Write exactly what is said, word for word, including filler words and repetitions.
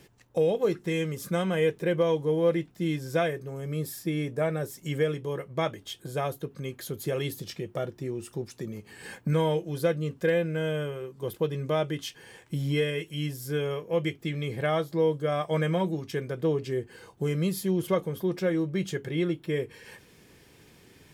O ovoj temi s nama je trebao govoriti zajedno u emisiji danas i Velibor Babić, zastupnik Socijalističke partije u Skupštini. No u zadnji tren gospodin Babić je iz objektivnih razloga onemogućen da dođe u emisiju. U svakom slučaju bit će prilike